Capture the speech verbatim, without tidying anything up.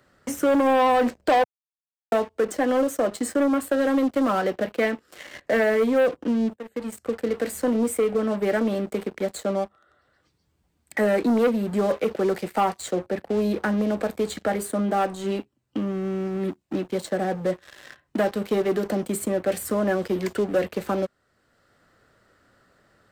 sono il top, cioè non lo so, ci sono rimasta veramente male perché eh, io mh, preferisco che le persone mi seguano veramente, che piacciono eh, i miei video e quello che faccio, per cui almeno partecipare ai sondaggi mh, mi, mi piacerebbe, dato che vedo tantissime persone, anche youtuber, che fanno